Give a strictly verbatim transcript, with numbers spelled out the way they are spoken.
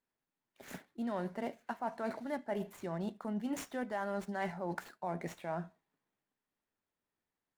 Inoltre ha fatto alcune apparizioni con Vince Giordano's Nighthawks Orchestra.